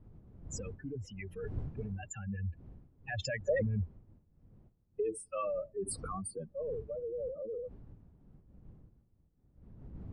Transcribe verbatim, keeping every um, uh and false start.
So kudos to you for putting that time in. Hashtag time in. It's uh, it's constant. Oh, by the way, other